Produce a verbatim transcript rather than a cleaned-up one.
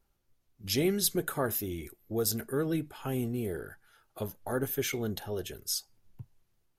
James McCarthy was an early pioneer of artificial intelligence.